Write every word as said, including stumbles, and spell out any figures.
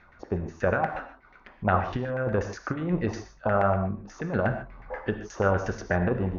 It's been set up. Now here the screen is um, similar. It's uh, suspended in